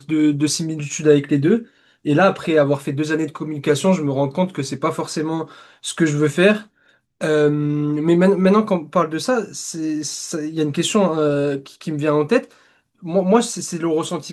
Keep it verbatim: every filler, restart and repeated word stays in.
de, de similitudes avec les deux. Et là, après avoir fait deux années de communication, je me rends compte que c'est pas forcément ce que je veux faire. Euh, mais man- maintenant qu'on parle de ça, c'est, ça- il y a une question euh, qui, qui me vient en tête. Moi, moi c'est c'est le ressenti